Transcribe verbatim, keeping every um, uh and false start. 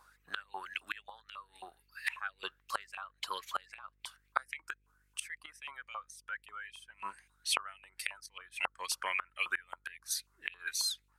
know, we won't know how it plays out until it plays out. I think the tricky thing about speculation surrounding cancellation or postponement of the Olympics is